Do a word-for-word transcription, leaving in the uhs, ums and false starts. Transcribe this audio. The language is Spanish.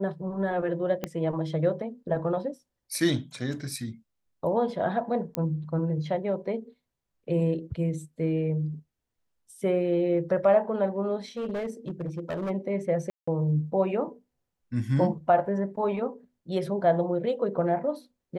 una, una verdura que se llama chayote, ¿la conoces? Sí, chayote sí. Oh, cha- ajá, bueno, con, con el chayote, eh, que este, se prepara con algunos chiles y principalmente se hace con pollo, Ujú. con partes de pollo, y es un caldo muy rico y con arroz.